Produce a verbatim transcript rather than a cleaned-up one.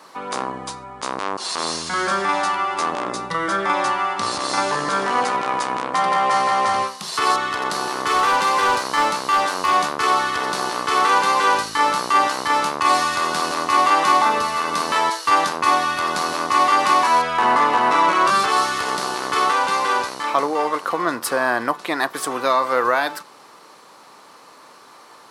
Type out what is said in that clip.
Hallo og velkommen til nok en episode av Rad.